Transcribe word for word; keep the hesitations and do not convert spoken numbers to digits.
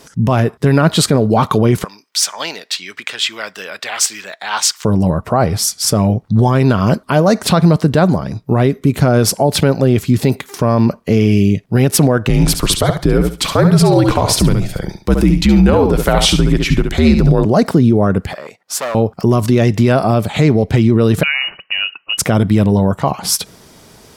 but they're not just going to walk away from selling it to you because you had the audacity to ask for a lower price. So why not? I like talking about the deadline, right? Because ultimately, if you think from a ransomware gang's perspective, time doesn't really cost them anything, but they do know the faster they get you to pay, the more likely you are to pay. So I love the idea of, hey, we'll pay you really fast. It's got to be at a lower cost.